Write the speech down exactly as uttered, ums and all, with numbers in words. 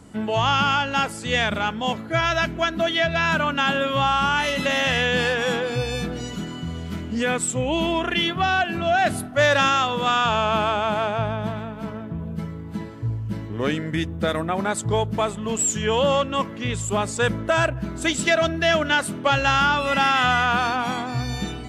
A la Sierra Mojada cuando llegaron al baile y a su rival lo esperaba. Lo invitaron a unas copas, Lucio no quiso aceptar, se hicieron de unas palabras